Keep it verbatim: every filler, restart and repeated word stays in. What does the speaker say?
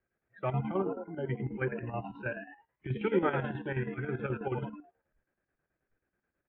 So I'm trying to maybe complete the master set. Because Johnny Ray has to spend, I got to tell the board,